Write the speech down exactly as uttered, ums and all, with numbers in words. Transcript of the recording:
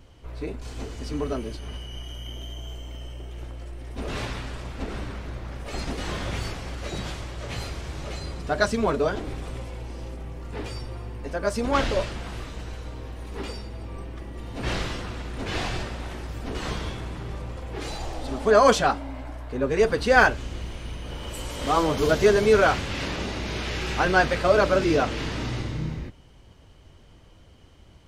¿Sí? Es importante eso. Está casi muerto, ¿eh? Está casi muerto. Se me fue la olla, que lo quería pechear. Vamos, Ducatiel de Mirra. Alma de pescadora perdida.